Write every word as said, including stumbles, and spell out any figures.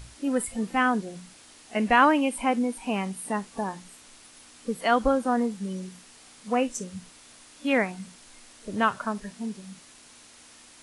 He was confounded, and bowing his head in his hands sat thus, his elbows on his knees, waiting, hearing, but not comprehending.